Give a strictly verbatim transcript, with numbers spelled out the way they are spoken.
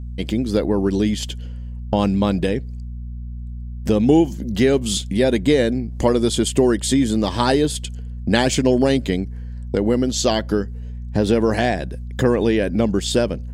rankings that were released on Monday. The move gives, yet again, part of this historic season, the highest national ranking that women's soccer has ever had, currently at number seven.